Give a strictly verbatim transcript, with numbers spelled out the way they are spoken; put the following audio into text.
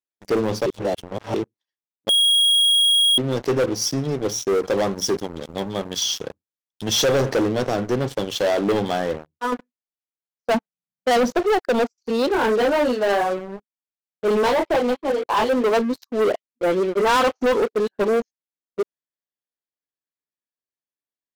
كلمة صريحة عشان واحد كلمة كده بالصيني، بس طبعا نسيتهم لأن هم مش مش شبه كلمات عندنا فمش هيعلموا معايا. اه صح. بس احنا كمصريين عندنا الملكة ان احنا نتعلم لغات بسهولة، يعني بنعرف نلقط الحروف